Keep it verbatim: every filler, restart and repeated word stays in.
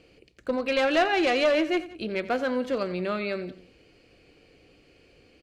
como que le hablaba y había veces, y me pasa mucho con mi novio,